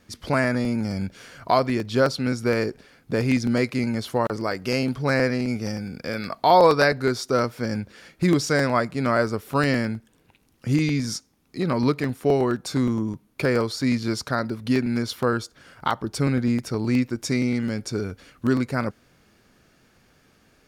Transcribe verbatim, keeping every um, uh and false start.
he's planning and all the adjustments that that he's making as far as like game planning and, and all of that good stuff. And he was saying like, you know, as a friend, he's, you know, looking forward to K O C just kind of getting this first opportunity to lead the team and to really kind of